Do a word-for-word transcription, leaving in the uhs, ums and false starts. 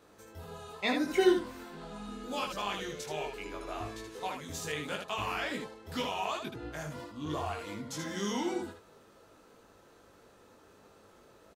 and the truth. What are you talking about? Are you saying that I, God, am lying to you?